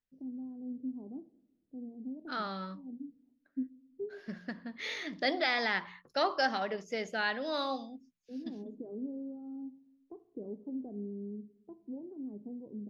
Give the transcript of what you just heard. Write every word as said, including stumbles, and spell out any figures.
camera lên khi hộp á, tại vì em thấy rất là ờ. Tính ra là có cơ hội được xuề xòa đúng không? Đúng rồi, kiểu như tắt kiểu không cần tắt bốn năm ngày không gội